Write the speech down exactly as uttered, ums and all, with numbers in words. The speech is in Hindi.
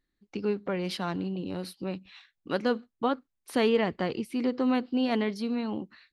इतनी कोई परेशानी नहीं है उसमें। मतलब बहुत सही रहता है, इसीलिए तो मैं इतनी एनर्जी में हूँ।